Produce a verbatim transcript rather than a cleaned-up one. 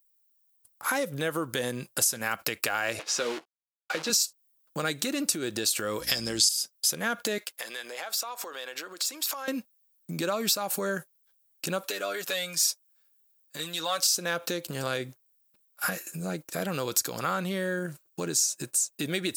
I have never been a Synaptic guy, so I just, when I get into a distro and there's Synaptic and then they have Software Manager, which seems fine. You can get all your software, you can update all your things, and then you launch Synaptic and you're like, I like I don't know what's going on here. What is it's it maybe it's